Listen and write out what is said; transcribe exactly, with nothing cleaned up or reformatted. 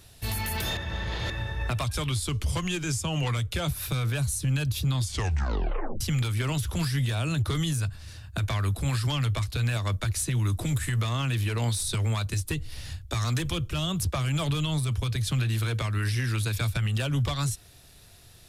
À partir de ce premier décembre, la C A F verse une aide financière aux victimes de violences conjugales commises par le conjoint, le partenaire pacsé ou le concubin. Les violences seront attestées par un dépôt de plainte, par une ordonnance de protection délivrée par le juge aux affaires familiales ou par un